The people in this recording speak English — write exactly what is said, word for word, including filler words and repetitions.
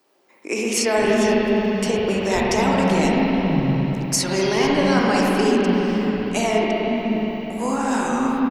He started to take me back down again. So I landed on my feet, and